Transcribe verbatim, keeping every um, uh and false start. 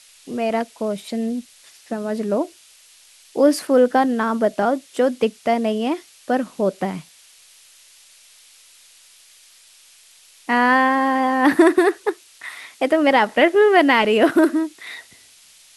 मेरा क्वेश्चन समझ लो। उस फूल का नाम बताओ जो दिखता नहीं है पर होता है। आ ये तो मेरा अपना फूल बना रही हो।